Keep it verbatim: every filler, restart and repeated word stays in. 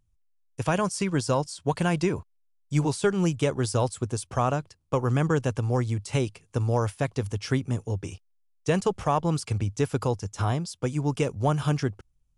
If I don't see results, what can I do? You will certainly get results with this product, but remember that the more you take, the more effective the treatment will be. Dental problems can be difficult at times, but you will get one hundred percent